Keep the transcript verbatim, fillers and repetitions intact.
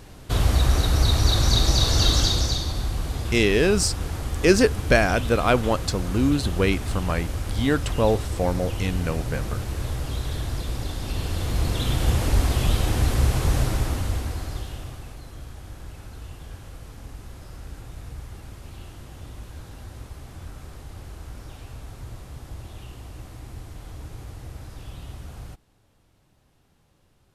is, is it bad that I want to lose weight for my year twelve formal in November?